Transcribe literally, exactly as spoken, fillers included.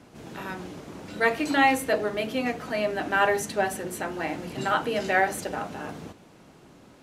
um, recognize that we're making a claim that matters to us in some way, and we cannot be embarrassed about that.